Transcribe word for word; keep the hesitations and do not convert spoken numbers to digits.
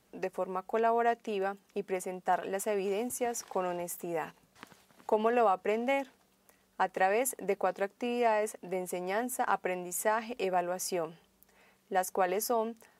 de forma colaborativa y presentar las evidencias con honestidad. ¿Cómo lo va a aprender? A través de cuatro actividades de enseñanza, aprendizaje, evaluación, las cuales son